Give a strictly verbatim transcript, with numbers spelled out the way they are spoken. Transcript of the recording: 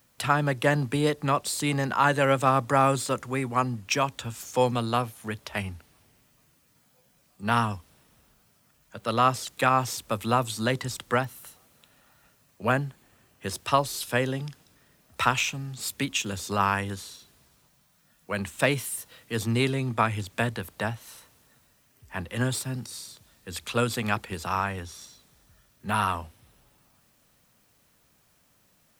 Time again be it not seen in either of our brows that we one jot of former love retain. Now, at the last gasp of love's latest breath, when, his pulse failing, passion speechless lies, when faith is kneeling by his bed of death, and innocence is closing up his eyes, now,